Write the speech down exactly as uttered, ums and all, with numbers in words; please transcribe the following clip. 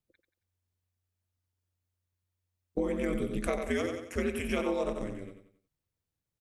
Oynuyordu. DiCaprio köle tüccarı olarak oynuyordu.